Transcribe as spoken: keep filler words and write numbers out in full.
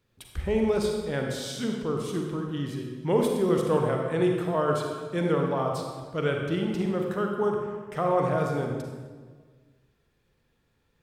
Painless and super, super easy. Most dealers don't have any cars in their lots, but at Dean Team of Kirkwood, Colin has an